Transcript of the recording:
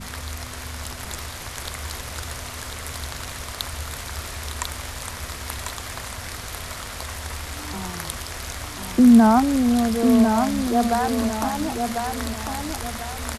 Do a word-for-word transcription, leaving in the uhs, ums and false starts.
İnanmıyorum. İnanmıyorum. Ya ben, ya ben, ya ben, ya ben.